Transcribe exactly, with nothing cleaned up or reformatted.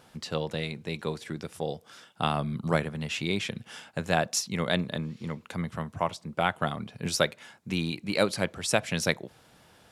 until they they go through the full um, rite of initiation. That, you know, and and you know, coming from a Protestant background, it's just like the the outside perception is like,